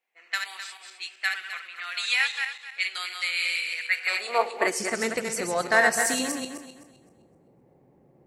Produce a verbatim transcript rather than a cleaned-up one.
un dictamen por minoría en donde requerimos precisamente que se votara sin